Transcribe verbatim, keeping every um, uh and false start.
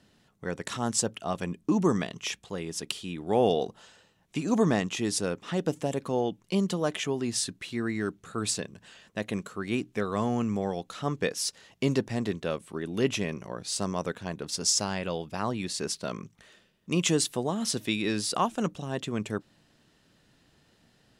where the concept of an Übermensch plays a key role. The Übermensch is a hypothetical, intellectually superior person that can create their own moral compass, independent of religion or some other kind of societal value system. Nietzsche's philosophy is often applied to interpret